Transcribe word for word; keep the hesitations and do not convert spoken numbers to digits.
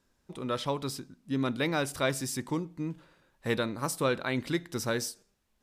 und da schaut das jemand länger als dreißig Sekunden, hey, dann hast du halt einen Klick, das heißt,